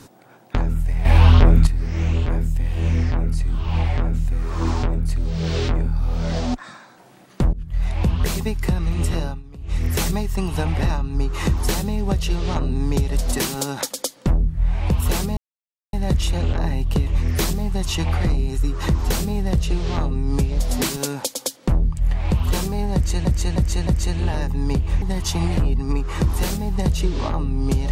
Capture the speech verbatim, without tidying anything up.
Baby, come and tell me, tell me things about me, tell me what you want me to do. Tell me that you like it, tell me that you're crazy, tell me that you want me to. Tell me that you, that you, that you, that you love me, that you need me, tell me that you want me to.